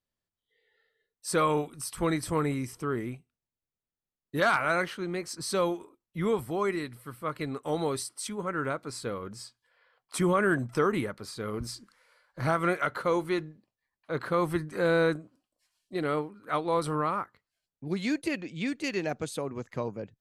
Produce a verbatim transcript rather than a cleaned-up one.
So it's twenty twenty-three. Yeah, that actually makes... So you avoided for fucking almost two hundred episodes, two hundred thirty episodes, having a, a COVID, a COVID, uh, you know, Outlaws of Rock. Well, you did, you did an episode with COVID.